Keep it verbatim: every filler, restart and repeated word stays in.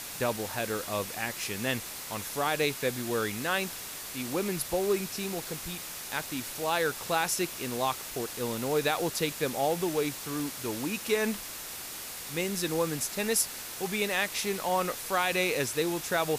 doubleheader of action. Then on Friday, February ninth, the women's bowling team will compete at the Flyer Classic in Lockport, Illinois. That will take them all the way through the weekend. Men's and women's tennis will be in action on Friday as they will travel